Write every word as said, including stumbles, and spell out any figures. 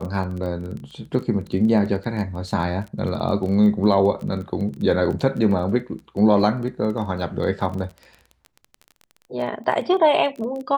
hành là trước khi mình chuyển giao cho khách hàng họ xài á, nên là ở cũng cũng lâu á, nên cũng giờ này cũng thích nhưng mà không biết cũng lo lắng biết có, có hòa nhập được hay không đây. Dạ, tại trước đây em cũng có